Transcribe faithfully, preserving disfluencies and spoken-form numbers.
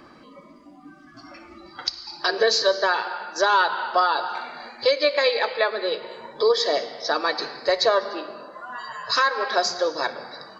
अंधश्रद्धा, जात पात हे जे काही आपल्यामध्ये दोष आहे सामाजिक, त्याच्यावरती फार मोठं अस्त्र उभारलं.